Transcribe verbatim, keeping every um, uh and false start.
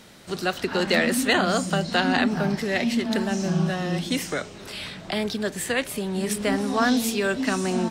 Would love to go there as well, but uh, I'm going to actually to London uh, Heathrow. And you know, the third thing is then once you're coming